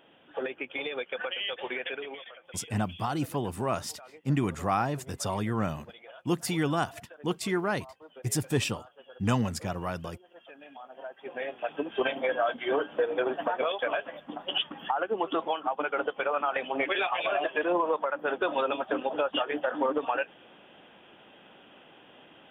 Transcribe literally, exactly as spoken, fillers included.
And a body full of rust into a drive that's all your own. Look to your left. Look to your right. It's official. No one's got a ride like அழகு முத்துக்கோன் அவர்களது பிறந்த நாளை முன்னிட்டு அவரது திருவுருவ படத்திற்கு முதலமைச்சர் மு க ஸ்டாலின் தற்பொழுது மலர்